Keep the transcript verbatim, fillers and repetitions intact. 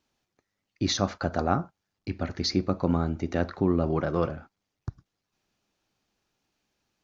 i Softcatalà hi participa com a entitat col·laboradora.